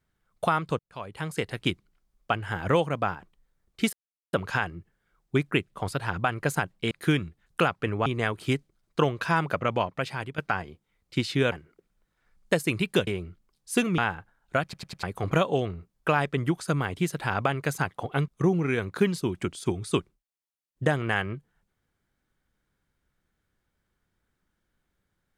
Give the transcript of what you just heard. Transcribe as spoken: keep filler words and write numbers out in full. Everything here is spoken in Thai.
ความถดถอยทางเศรษฐกิจปัญหาโรคระบาดที่สำคัญวิกฤตของสถาบันกษัตริย์เอกขึ้นกลับเป็นว่ามีแนวคิดตรงข้ามกับระบอบประชาธิปไตยที่เชื่อแต่สิ่งที่เกิดเองซึ่งมีรัชสมัยของพระองค์กลายเป็นยุคสมัยที่สถาบันกษัตริย์ของอังกฤษรุ่งเรืองขึ้นสู่จุดสูงสุดดังนั้น